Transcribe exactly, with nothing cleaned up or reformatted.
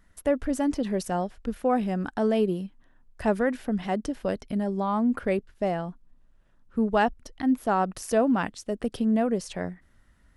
There presented herself before him a lady, covered from head to foot in a long crape veil, who wept and sobbed so much that the king noticed her.